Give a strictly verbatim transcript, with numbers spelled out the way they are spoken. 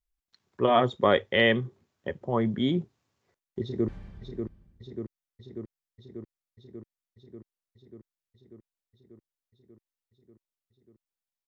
plus by M at point B is equal to is equal to is equal to is equal to is equal to is equal to is equal to is equal to is equal to is equal to is equal to is equal to